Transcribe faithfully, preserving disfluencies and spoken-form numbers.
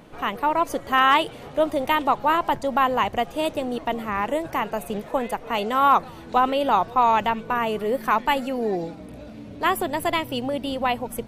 ผ่านเข้ารอบสุดท้ายรวมถึงการบอกว่าปัจจุบันหลายประเทศยังมีปัญหาเรื่องการตัดสินคนจากภายนอกว่าไม่หล่อพอดำไปหรือขาวไปอยู่ล่าสุดนักแสดงฝีมือดีวัยหกสิบ